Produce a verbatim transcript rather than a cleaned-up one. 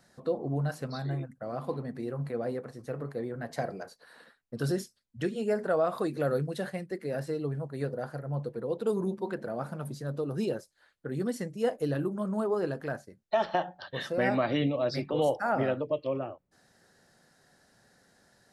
Hubo una semana en Sí. el trabajo que me pidieron que vaya a presenciar porque había unas charlas. Entonces, yo llegué al trabajo y claro, hay mucha gente que hace lo mismo que yo, trabaja remoto, pero otro grupo que trabaja en la oficina todos los días. Pero yo me sentía el alumno nuevo de la clase. O Me sea, imagino, así me como costaba. mirando para todos lados.